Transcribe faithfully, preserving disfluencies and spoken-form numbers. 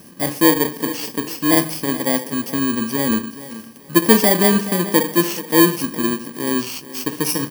I feel that it's, it's natural that I continue the journey, because I don't think that this age group is sufficient